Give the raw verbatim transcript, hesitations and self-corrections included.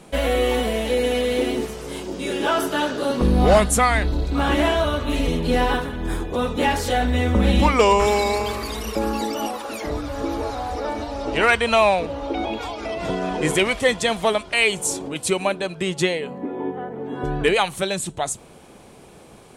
You lost a good one. One time. Pull up. You already know. It's the Weekend Jam Volume eight with your man them D J. The way I'm feeling super.